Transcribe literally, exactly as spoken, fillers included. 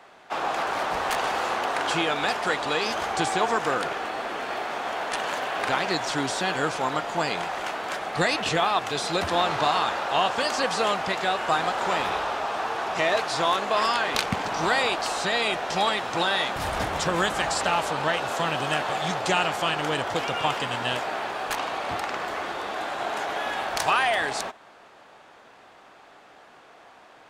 Geometrically to Silfverberg. Guided through center for McQuain. Great job to slip on by. Offensive zone pickup by McQuain. Heads on behind. Great save, point blank. Terrific stop from right in front of the net, but you got to find a way to put the puck in the net. Fires.